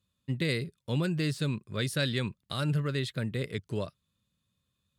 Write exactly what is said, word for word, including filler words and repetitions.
అంటే ఒమన్ దేశం వైశాల్యం ఆంధ్రప్రదేశ్ కంటే ఎక్కువ.